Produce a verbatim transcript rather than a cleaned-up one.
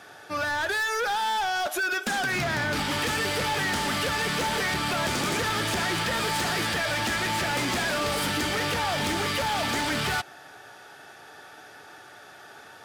Let it roll to the very end. We're gonna get it, we're gonna get it, but we'll never change, never change, never gonna change at all. So here we go, here we go, here we go.